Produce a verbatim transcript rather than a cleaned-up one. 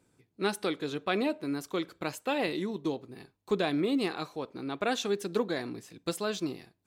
Настолько же понятно, насколько простая и удобная. Куда менее охотно напрашивается другая мысль, посложнее.